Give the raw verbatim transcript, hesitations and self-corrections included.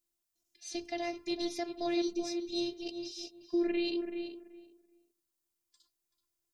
Se caracterizan por el despliegue ejecurre